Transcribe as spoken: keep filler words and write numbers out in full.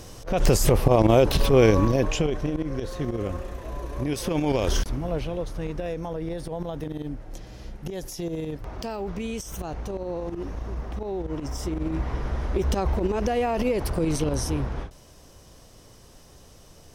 Katastrofalno, eto to je, ne, čovjek nije nigdje siguran, ni u svom ulazu. Malo žalostno i daje malo jezu omladini, djeci. Ta ubistva, to po ulici i tako, mada ja rijetko izlazim.